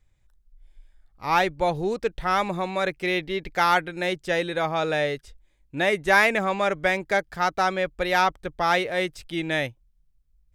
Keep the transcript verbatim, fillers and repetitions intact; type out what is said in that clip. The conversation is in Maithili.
आइ बहुत ठाम हमर क्रेडिट कार्ड नहि चलि रहल अछि। नहि जानि हमर बैंकक खातामे पर्याप्त पाइ अछि कि नहि।